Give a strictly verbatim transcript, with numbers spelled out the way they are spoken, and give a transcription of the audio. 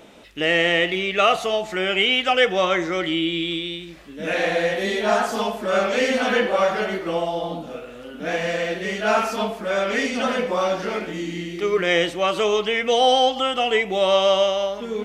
Les lilas sont fleuris dans les bois jolis. Les lilas sont fleuris dans les bois jolies blondes. Les lilas sont fleuris dans les bois jolis. Tous les oiseaux du monde dans les bois.